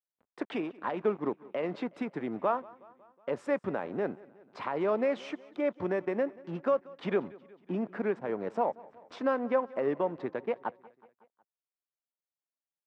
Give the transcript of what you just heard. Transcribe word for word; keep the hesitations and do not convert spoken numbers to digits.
특히 아이돌 그룹 엔시티 드림과 에스에프나인은 자연에 쉽게 분해되는 이것 기름, 잉크를 사용해서 친환경 앨범 제작에 앞